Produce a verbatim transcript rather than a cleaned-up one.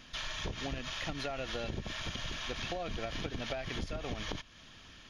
when it comes out of the, the plug that I put in the back of this other one.